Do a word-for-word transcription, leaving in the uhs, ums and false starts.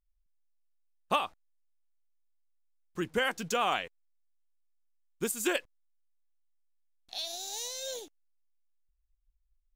Ha! Prepare to die. This is it.